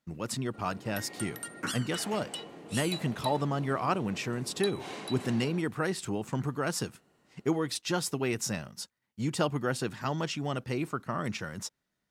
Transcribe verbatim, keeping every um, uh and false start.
what's in your podcast queue. And guess what? Now you can call them on your auto insurance too with the Name Your Price tool from Progressive. It works just the way it sounds. You tell Progressive how much you want to pay for car insurance,